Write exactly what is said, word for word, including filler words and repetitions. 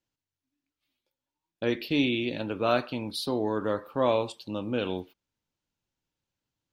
A key and a Viking sword are crossed in the middle.